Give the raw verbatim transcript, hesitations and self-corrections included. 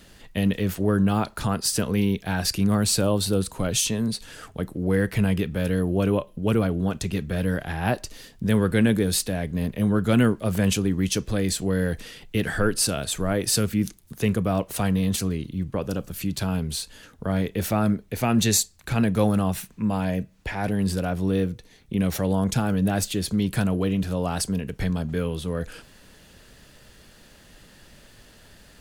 And if we're not constantly asking ourselves those questions, like, where can I get better? What do I, what do I want to get better at? Then we're going to go stagnant, and we're going to eventually reach a place where it hurts us, right? So if you think about financially, you brought that up a few times, right? If I'm, if I'm just kind of going off my patterns that I've lived, you know, for a long time, and that's just me kind of waiting to the last minute to pay my bills, or